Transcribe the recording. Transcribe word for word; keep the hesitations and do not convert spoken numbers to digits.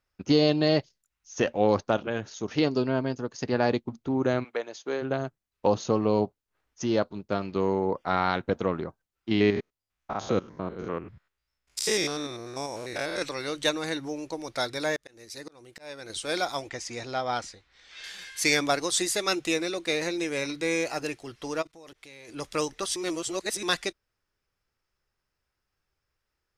tiene, se- o está resurgiendo nuevamente lo que sería la agricultura en Venezuela, o solo sigue apuntando al petróleo. Y a petróleo. Sí, no, no, no, ya el petróleo ya no es el boom como tal de la dependencia económica de Venezuela, aunque sí es la base. Sin embargo, sí se mantiene lo que es el nivel de agricultura porque los productos, no que sí, más que